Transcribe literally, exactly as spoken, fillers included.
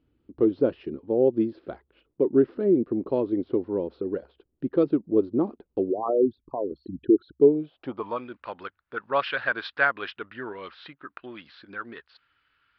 possession of all these facts, but refrained from causing Sovarov's arrest because it was not a wise policy to expose to the London public that Russia had established a bureau of secret police in their midst.